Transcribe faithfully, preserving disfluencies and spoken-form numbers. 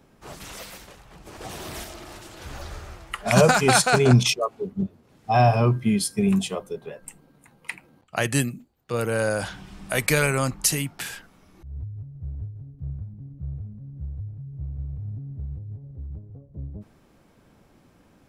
I hope you screenshotted it. I hope you screenshotted it. I didn't, but uh, I got it on tape.